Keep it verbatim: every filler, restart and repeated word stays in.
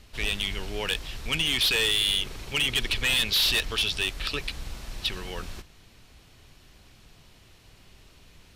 Okay, and you reward it. When do you say, when do you give the command sit versus the click to reward?